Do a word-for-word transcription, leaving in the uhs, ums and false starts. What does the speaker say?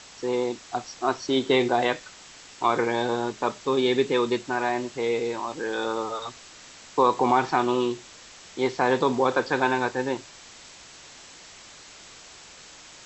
से अस्सी के गायक। और अ, तब तो ये भी थे, उदित नारायण थे और अ, कु- कुमार सानू, ये सारे तो बहुत अच्छा गाना गाते थे।